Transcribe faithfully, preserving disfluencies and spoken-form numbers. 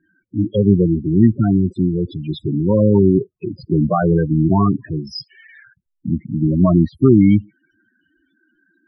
everybody's been refinancing, rates have just been low, it's been buy whatever you want because the money's free.